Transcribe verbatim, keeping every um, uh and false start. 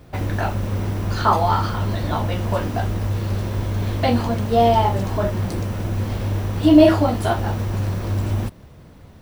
กับเขาอะค่ะเหมือนเราเป็นคนแบบเป็นคนแย่เป็นคนที่ไม่ควรจะแบบ